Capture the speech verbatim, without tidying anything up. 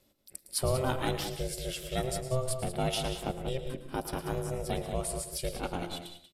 Zone einschließlich Flensburgs bei Deutschland verblieb, hatte Hansen sein großes Ziel erreicht.